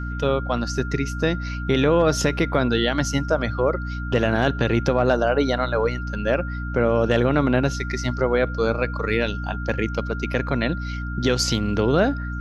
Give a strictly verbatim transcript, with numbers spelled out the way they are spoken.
cuando esté triste, y luego sé que cuando ya me sienta mejor, de la nada el perrito va a ladrar y ya no le voy a entender, pero de alguna manera sé que siempre voy a poder recurrir al, al perrito a platicar con él. Yo sin duda